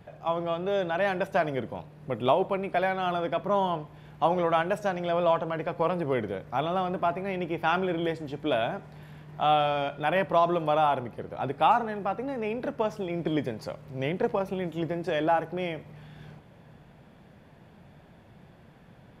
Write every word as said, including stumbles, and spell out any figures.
அவங்க வந்து நிறைய அண்டர்ஸ்டாண்டிங் இருக்கும். பட் லவ் பண்ணி கல்யாணம் ஆனதுக்கப்புறம் அவங்களோட அண்டர்ஸ்டாண்டிங் லெவல் ஆட்டோமேட்டிக்காக குறைஞ்சி போயிடுது. அதனால வந்து பார்த்தீங்கன்னா இன்றைக்கி ஃபேமிலி ரிலேஷன்ஷிப்பில் நிறைய ப்ராப்ளம் வர ஆரம்பிக்கிறது. அது காரணம் என்னன்னு பார்த்தீங்கன்னா இந்த இன்டர்பர்சனல் இன்டெலிஜென்ஸு இந்த இன்டர்பர்சனல் இன்டெலிஜென்ஸ் எல்லாருக்குமே